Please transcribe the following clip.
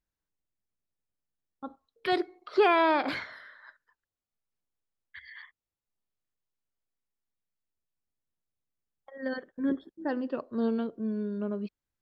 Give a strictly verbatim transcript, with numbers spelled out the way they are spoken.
Ma perché? Allora, non ci fermi troppo, non ho, non ho visto.